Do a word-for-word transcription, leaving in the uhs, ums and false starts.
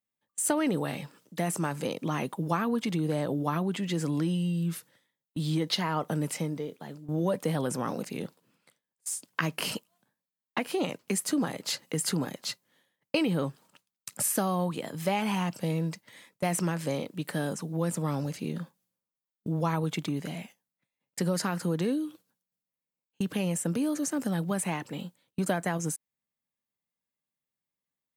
So anyway, that's my vent. Like, why would you do that? Why would you just leave your child unattended? Like, what the hell is wrong with you? I can't. I can't. It's too much. It's too much. Anywho, so yeah, that happened. That's my vent, because what's wrong with you? Why would you do that? To go talk to a dude? He paying some bills or something? Like, what's happening? You thought that was a...